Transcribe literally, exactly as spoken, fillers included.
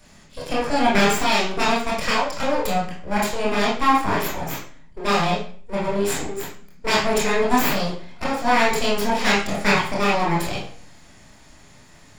He concluded by saying that if the Count Duke were to unite their forces, they, the Venetians, might return to the sea, and Florentines would have to fight for their liberty.